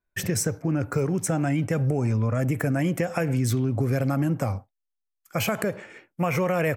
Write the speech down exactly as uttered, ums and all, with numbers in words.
să pună căruța înaintea boilor, adică înaintea avizului guvernamental. Așa că majorarea